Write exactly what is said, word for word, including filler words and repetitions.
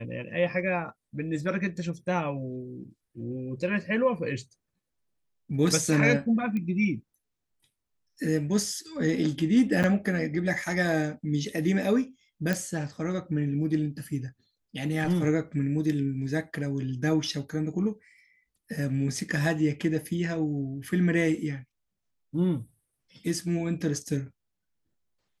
يعني, يعني اي حاجه بالنسبه لك انت شفتها و... وطلعت حلوه فقشطه. بص بس حاجه انا تكون بقى في الجديد. بص الجديد انا ممكن اجيب لك حاجه مش قديمه قوي، بس هتخرجك من المود اللي انت فيه ده. يعني هي امم هتخرجك من مود المذاكره والدوشه والكلام ده كله. آه، موسيقى هاديه كده فيها وفيلم رايق يعني. امم اسمه انترستيلر.